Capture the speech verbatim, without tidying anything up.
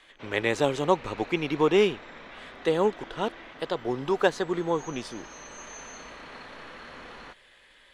মেনেজাৰজনক ভাবুকি নিদিব দেই। তেওঁৰ কোঠাত এটা বন্দুক আছে বুলি মই শুনিছোঁ।